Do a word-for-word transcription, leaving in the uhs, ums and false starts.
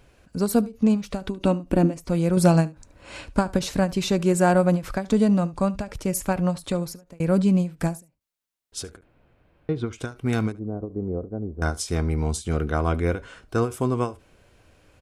s osobitným štatútom pre mesto Jeruzalem. Pápež František je zároveň v každodennom kontakte s farnosťou Svätej rodiny v Gaze. So štátmi a medzinárodnými organizáciami monsignor Gallagher telefonoval